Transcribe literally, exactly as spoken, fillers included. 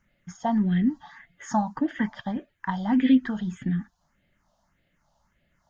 Sanwan sont consacrés à l'agritourisme.